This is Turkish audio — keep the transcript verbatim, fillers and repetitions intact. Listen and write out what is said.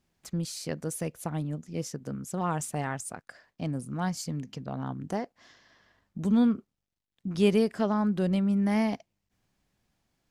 yetmiş ya da seksen yıl yaşadığımızı varsayarsak, en azından şimdiki dönemde, bunun geriye kalan dönemine